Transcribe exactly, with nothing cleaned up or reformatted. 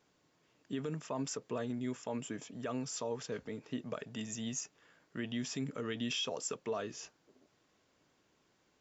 Even farms supplying new farms with young sows have been hit by disease, reducing already short supplies.